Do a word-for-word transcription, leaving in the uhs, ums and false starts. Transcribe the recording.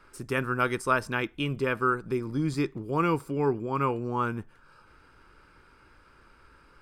to Denver Nuggets last night in Denver. They lose it one oh four one oh one.